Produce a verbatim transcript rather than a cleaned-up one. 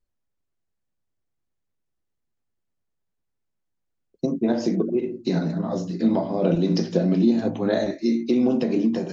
انت نفسك بديت، يعني انا قصدي المهاره اللي انت بتعمليها بناء ايه إيه المنتج اللي انت